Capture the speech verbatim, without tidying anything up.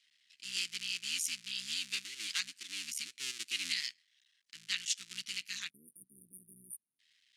ඒදනේදී සිද්නීහි වෙබ්ලි අධිකරණය විසින් තීන්දුව කෙරිණ ධනුෂ්ක ගුණතිලක හට